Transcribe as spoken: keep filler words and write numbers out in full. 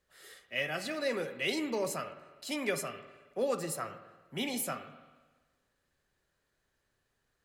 えー、ラジオネームレインボーさん、金魚さん、王子さん、ミミさん。